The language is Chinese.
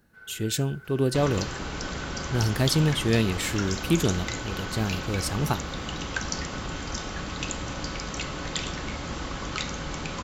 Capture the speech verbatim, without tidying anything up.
学生多多交流。那很开心呢，学院也是批准了我的这样一个想法。